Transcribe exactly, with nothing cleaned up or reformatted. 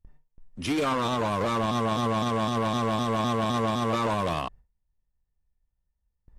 G R R R R R R R R R R R R R R R